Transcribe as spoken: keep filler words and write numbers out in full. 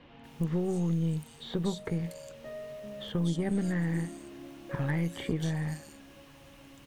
vůni, zvuky jsou jemné a léčivé.